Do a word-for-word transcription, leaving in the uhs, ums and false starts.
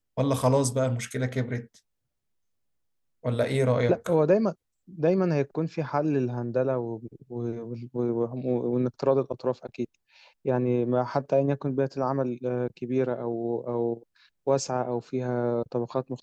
ولا خلاص بقى المشكلة كبرت؟ ولا ايه لا، رأيك؟ هو دايما دايما هيكون في حل للهندلة و... و... و... و... وإنك تراضي الأطراف أكيد. يعني ما حتى أن يكن بيئة العمل آه، كبيرة أو أو واسعة أو فيها طبقات